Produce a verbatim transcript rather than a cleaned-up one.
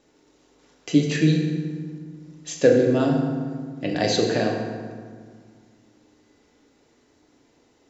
T three, Sterimar, and Isocal.